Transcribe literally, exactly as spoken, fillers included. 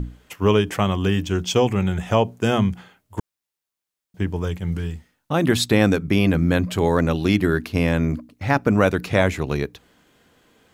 It's really trying to lead your children and help them grow the people they can be. I understand that being a mentor and a leader can happen rather casually at